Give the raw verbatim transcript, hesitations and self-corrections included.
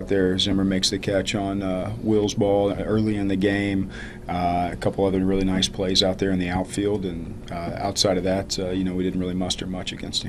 There, Zimmer makes the catch on uh, Will's ball early in the game. Uh, a couple other really nice plays out there in the outfield, and uh, outside of that, uh, you know, we didn't really muster much against him.